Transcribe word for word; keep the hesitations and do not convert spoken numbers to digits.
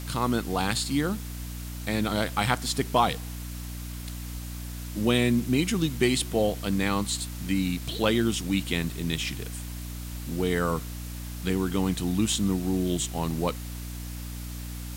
comment last year, and I, I have to stick by it. When Major League Baseball announced the Players Weekend initiative, where they were going to loosen the rules on what